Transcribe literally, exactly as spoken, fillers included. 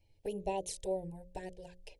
bring bad storm or bad luck.